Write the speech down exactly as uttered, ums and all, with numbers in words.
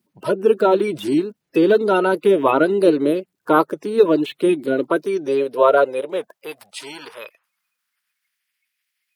भद्रकाली झील तेलंगाना के वारंगल में काकतीय वंश के गणपति देव द्वारा निर्मित एक झील है।